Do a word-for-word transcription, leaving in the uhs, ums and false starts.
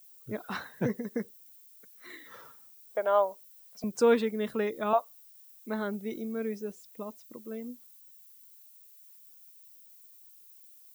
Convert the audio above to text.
Ja. Genau. Und so ist irgendwie ein bisschen, ja, wir haben wie immer unser Platzproblem.